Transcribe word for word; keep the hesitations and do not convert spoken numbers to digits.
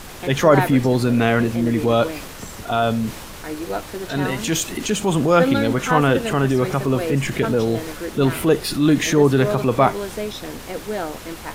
They tried a few balls in there and it didn't really work. Um, Are you up for the challenge? And it just it just wasn't working. They were trying to trying to do a couple of intricate little little flicks. Luke Shaw did a couple of back